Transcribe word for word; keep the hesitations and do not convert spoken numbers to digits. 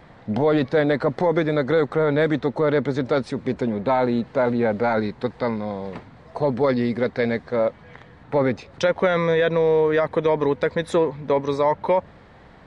bolji taj neka pobedi na kraju kraja, nebitno koja reprezentacija u pitanju, da li Italija, da li totalno ko bolje igra taj neka pobedi. Očekujem jednu jako dobru utakmicu, dobru za oko.